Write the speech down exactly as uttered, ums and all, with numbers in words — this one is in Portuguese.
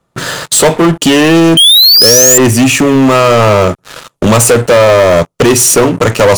só porque é, existe uma, uma certa pressão para que elas